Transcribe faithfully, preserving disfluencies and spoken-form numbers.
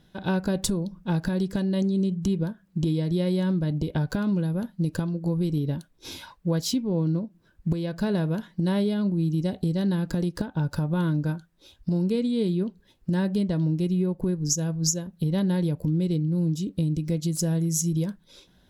akato akaali kannannyini ddiba lye yali ayambadde akaamulaba ne kamugoberera. Wakibe ono bwe yakalaba n'ayanguyirira era n'akaleka akabanga. Mu ngeri eyo n'agenda mu ngeri y'okwebuzaabuza era n'alya ku mmere ennungi endiga gye zaali zirya